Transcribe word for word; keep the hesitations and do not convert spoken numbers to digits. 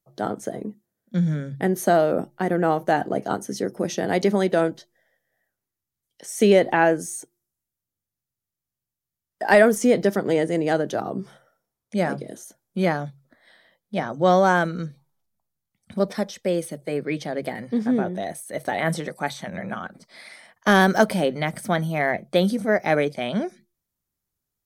dancing. Mm-hmm. And so I don't know if that like answers your question. I definitely don't see it as, I don't see it differently as any other job. Yeah. I guess. Yeah. Yeah. Well, um, we'll touch base if they reach out again mm-hmm. about this, if that answered your question or not. Um, okay. Next one here. Thank you for everything.